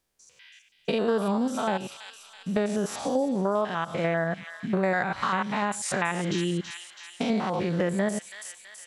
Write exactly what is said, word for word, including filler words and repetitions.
It was almost like there's this whole world out there where a podcast strategy and help your business